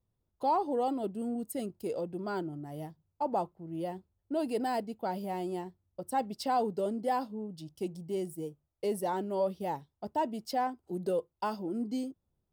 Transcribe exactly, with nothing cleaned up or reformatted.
Ka ọ hụrụ ọnọdụ mwute nke ọdụm a nọ na ya, ọ gbakwuru ya. N'oge na-adịkwaghị anya, ọ tabichaa ụdọ ndị ahụ ji kegide eze eze anụ ọhịa. Ọ tabichaa ụdọ ahụ ndị